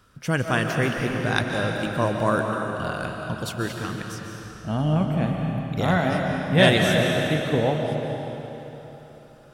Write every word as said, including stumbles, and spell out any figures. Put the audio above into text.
I'm trying to find a trade paperback of the Carl Bart uh, Uncle Scrooge comics. Oh, okay. Yeah. All right. Yeah, anyway. That'd be cool.